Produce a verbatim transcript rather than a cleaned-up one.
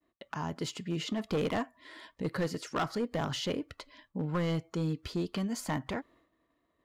uh, distribution of data because it's roughly bell-shaped with the peak in the center.